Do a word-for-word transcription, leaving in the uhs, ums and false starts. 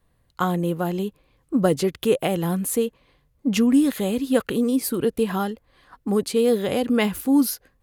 آنے والے بجٹ کے اعلان سے جڑی غیر یقینی صورتحال مجھے غیر محفوظ